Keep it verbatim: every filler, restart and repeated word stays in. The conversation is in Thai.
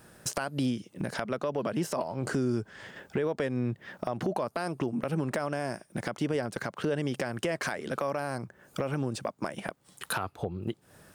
สตาร์ทดีนะครับแล้วก็บทบาทที่สองคือเรียกว่าเป็นผู้ก่อตั้งกลุ่มรัฐธรรมนูญก้าวหน้านะครับที่พยายามจะขับเคลื่อนให้มีการแก้ไขแล้วก็ร่างรัฐธรรมนูญฉบับใหม่ครับครับผม